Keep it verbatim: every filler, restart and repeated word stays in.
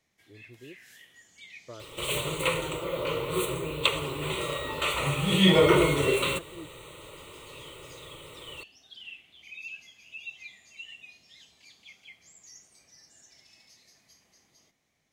into this. But